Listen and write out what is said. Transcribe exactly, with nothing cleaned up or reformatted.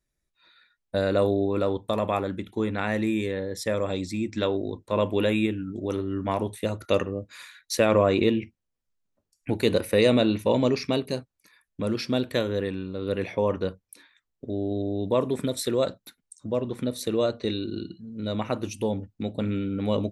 آه، لو لو الطلب على البيتكوين عالي آه، سعره هيزيد، لو الطلب قليل والمعروض فيه اكتر سعره هيقل وكده. فهي مل فهو ملوش ملكة، ملوش ملكة غير ال... غير الحوار ده. وبرضه في نفس الوقت برضه في نفس الوقت ال... ما حدش ضامن، ممكن